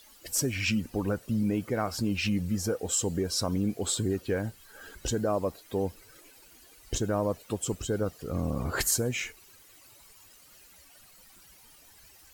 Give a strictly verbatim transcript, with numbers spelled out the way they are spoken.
Chceš žít podle té nejkrásnější vize o sobě samým, o světě, předávat to, předávat to, co předat uh, chceš?